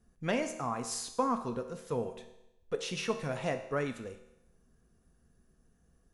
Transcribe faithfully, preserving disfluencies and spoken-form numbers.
Maya's eyes sparkled at the thought, but she shook her head bravely.